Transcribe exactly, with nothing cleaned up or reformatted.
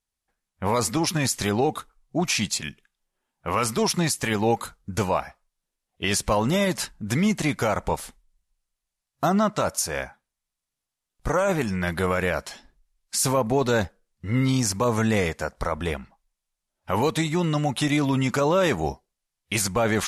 Воздушный стрелок «Учитель». Воздушный стрелок два. Исполняет Дмитрий Карпов. Аннотация. Правильно говорят, свобода не избавляет от проблем. Вот и юному Кириллу Николаеву, избавившись